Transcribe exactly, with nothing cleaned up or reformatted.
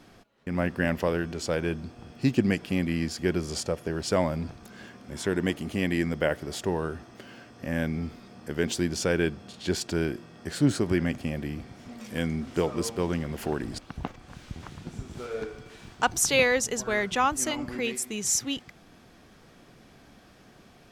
And my grandfather decided he could make candy as good as the stuff they were selling. They started making candy in the back of the store and eventually decided just to exclusively make candy and built this building in the forties. Upstairs is where Johnson creates these sweet